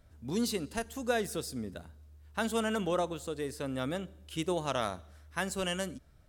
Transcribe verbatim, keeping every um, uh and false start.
문신, 태투가 있었습니다. 한 손에는 뭐라고 써져 있었냐면 기도하라, 한 손에는